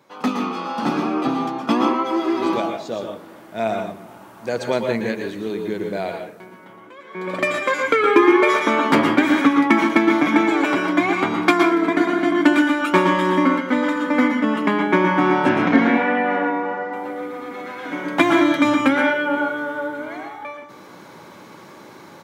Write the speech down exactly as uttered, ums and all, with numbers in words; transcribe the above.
as well. So um, that's one thing that is really good about it.